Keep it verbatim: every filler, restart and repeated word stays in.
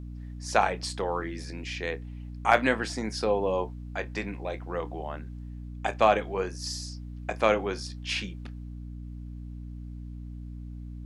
side stories and shit. I've never seen Solo. I didn't like Rogue One. I thought it was I thought it was cheap.